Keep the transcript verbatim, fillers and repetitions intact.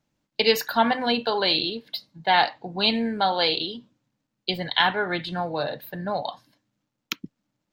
It is commonly believed that Winmalee is an Aboriginal word for north.